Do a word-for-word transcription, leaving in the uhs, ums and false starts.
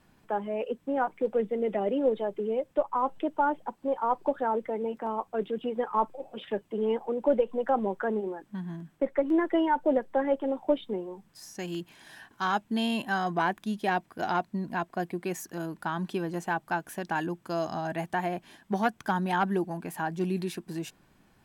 है, इतनी आपके ऊपर जिम्मेदारी हो जाती है, तो आपके पास अपने आप को ख्याल करने का और जो चीजें आपको खुश रखती हैं उनको देखने का मौका नहीं मिलता। फिर कहीं ना कहीं आपको लगता है कि मैं खुश नहीं हूँ। सही। आपने बात की कि आप, आप आपका क्योंकि काम की वजह से आपका अक्सर ताल्लुक रहता है बहुत कामयाब लोगों के साथ जो लीडरशिप पोजीशन